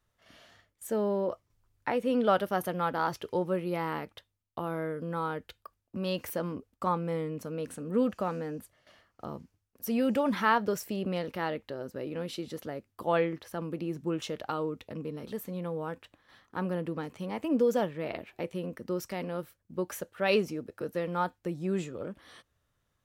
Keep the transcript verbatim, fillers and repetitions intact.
So I think a lot of us are not asked to overreact or not make some comments or make some rude comments. Uh, so you don't have those female characters where, you know, she just like called somebody's bullshit out and been like, listen, you know what? I'm going to do my thing. I think those are rare. I think those kind of books surprise you because they're not the usual.